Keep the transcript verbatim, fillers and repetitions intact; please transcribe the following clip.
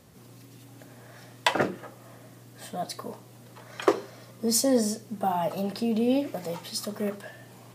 So that's cool. This is by N Q D with a pistol grip